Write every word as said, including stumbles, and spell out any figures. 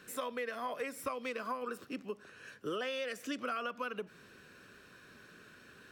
So many, it's so many homeless people laying and sleeping all up under the